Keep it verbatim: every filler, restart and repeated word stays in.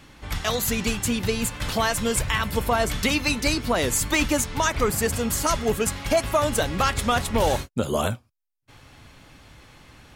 L C D T Vs, plasmas, amplifiers, D V D players, speakers, microsystems, subwoofers, headphones and much, much more. Hello?